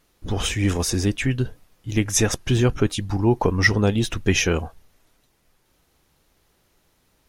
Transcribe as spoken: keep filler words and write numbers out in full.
Pour suivre ses études, il exerce plusieurs petits boulots comme journaliste ou pêcheur.